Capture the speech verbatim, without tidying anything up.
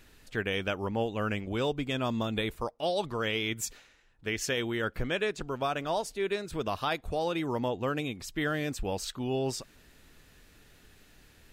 yesterday that remote learning will begin on Monday for all grades. They say we are committed to providing all students with a high-quality remote learning experience while schools